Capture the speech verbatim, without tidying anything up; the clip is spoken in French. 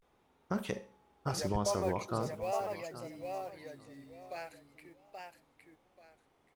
Ok. Ah, Il y c'est a bon à pas mal de savoir choses quand à même. voir. Il y a des, il y a des parcs, parcs, parcs.